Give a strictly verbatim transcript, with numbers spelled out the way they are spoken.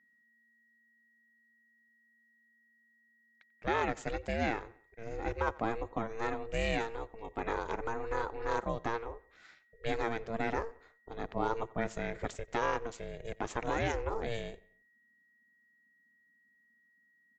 Claro, excelente idea. Eh, Es más, podemos coordinar un día, ¿no? Como para armar una, una ruta, ¿no? Bien aventurera, donde podamos pues ejercitarnos y, y pasarla bien, ¿no? Y,